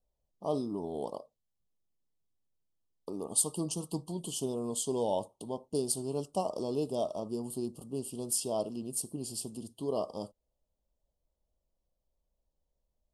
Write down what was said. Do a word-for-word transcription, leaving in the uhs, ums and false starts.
Allora, allora, so che a un certo punto ce n'erano solo otto, ma penso che in realtà la Lega abbia avuto dei problemi finanziari all'inizio, quindi se sia addirittura... eh,